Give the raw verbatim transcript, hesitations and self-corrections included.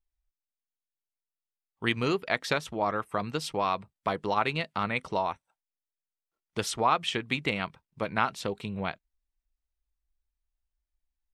Remove excess water from the swab by blotting it on a cloth. The swab should be damp, but not soaking wet.